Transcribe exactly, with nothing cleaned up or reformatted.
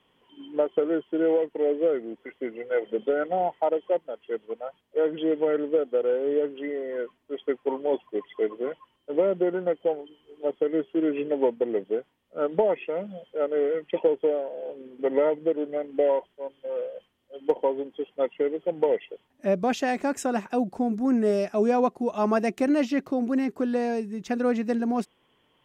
مسئله سری وقت رازای بود پشت جنیو ده نه حرکت نشد بنا یک جی مایل داره یک جی پشت کرموز کرده و دلیل کم مسئله سری جنیو بلده باشه یعنی چه خاصا بلاب درونن باخن بخوازم تش نشد کم باشه باشه اکاک صالح او کمبون او یا وکو آماده کردن جه کمبونه کل چند روز دن لموس